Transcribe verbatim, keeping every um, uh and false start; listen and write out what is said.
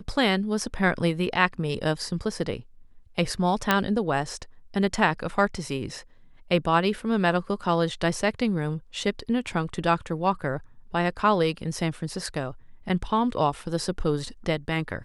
The plan was apparently the acme of simplicity. A small town in the West, an attack of heart disease, a body from a medical college dissecting room shipped in a trunk to Doctor Walker by a colleague in San Francisco and palmed off for the supposed dead banker.